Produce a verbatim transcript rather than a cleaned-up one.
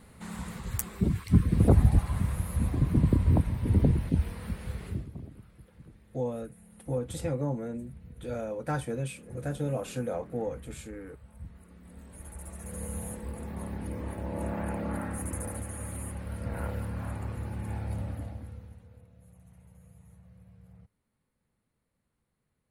我我之前有跟我们呃我大学的时我大学的老师聊过，就是